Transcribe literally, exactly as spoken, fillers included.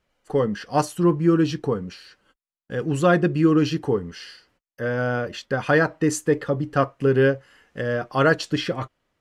koymuş. Astrobiyoloji koymuş. E, uzayda biyoloji koymuş. E, işte hayat destek habitatları, e, araç dışı